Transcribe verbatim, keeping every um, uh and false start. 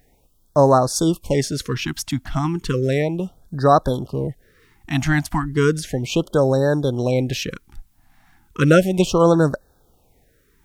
allow safe places for ships to come to land, drop anchor, and transport goods from ship to land and land to ship. Enough of the shoreline of